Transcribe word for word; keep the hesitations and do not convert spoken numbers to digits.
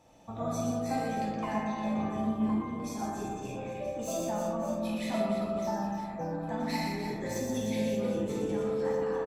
多星三月的第二天，我跟一个小姐姐一起到附近去上厕所。当时的心情是有点紧张和害怕。